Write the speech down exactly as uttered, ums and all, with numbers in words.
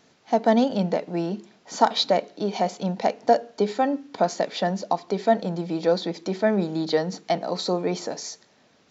happening in that way such that it has impacted different perceptions of different individuals with different religions and also races